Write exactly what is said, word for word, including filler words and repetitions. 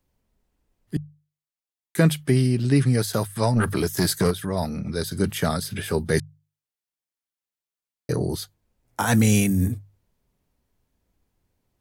You're going to be leaving yourself vulnerable if this goes wrong. There's a good chance that it'll be skills. I mean,